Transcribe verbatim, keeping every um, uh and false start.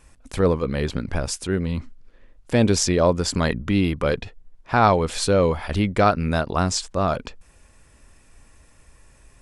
A thrill of amazement passed through me. Fantasy all this might be, but how, if so, had he gotten that last thought?